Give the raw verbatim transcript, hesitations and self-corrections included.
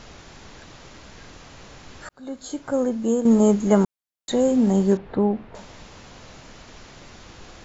Включи колыбельные для малышей на ютуб.